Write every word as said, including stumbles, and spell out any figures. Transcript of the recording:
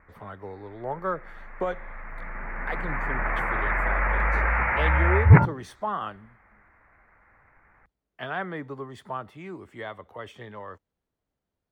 when I go a little longer, but I can pretty much fit in five minutes. And you're able to respond, and I'm able to respond to you if you have a question or